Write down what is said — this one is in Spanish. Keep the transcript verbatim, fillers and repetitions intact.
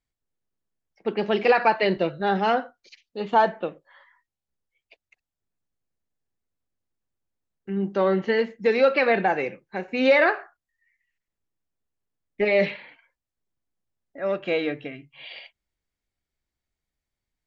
porque fue el que la patentó. Ajá, exacto. Entonces, yo digo que verdadero. Así era. Eh, ok, ok.